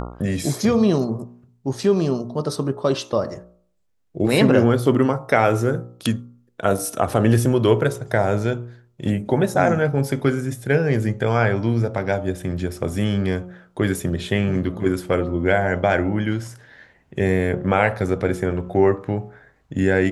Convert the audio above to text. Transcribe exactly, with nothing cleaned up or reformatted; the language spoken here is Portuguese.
O Isso. filme um, o filme um conta sobre qual história? O filme um é Lembra? sobre uma casa que as- a família se mudou para essa casa e começaram, né, a Hum, acontecer coisas estranhas. Então, ah, a luz apagava e acendia sozinha, coisas se mexendo, uhum, coisas fora do lugar, barulhos, é, marcas aparecendo no corpo. E aí